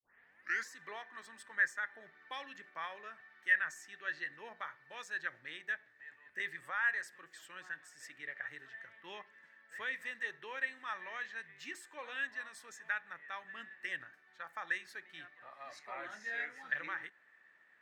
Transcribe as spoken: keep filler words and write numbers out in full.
Nesse bloco nós vamos começar com o Paulo de Paula, que é nascido Agenor Barbosa de Almeida, teve várias profissões antes de seguir a carreira de cantor, foi vendedor em uma loja Discolândia na sua cidade natal, Mantena. Já falei isso aqui. Ah, Discolândia era uma rede.